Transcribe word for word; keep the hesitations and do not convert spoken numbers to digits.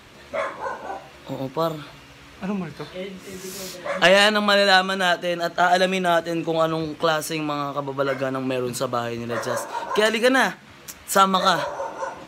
Oo, par. Anong multo? Ayan ang malalaman natin at aalamin natin kung anong klaseng mga kababalagan ang meron sa bahay nila, Jazz. Kaya halika na, sama ka.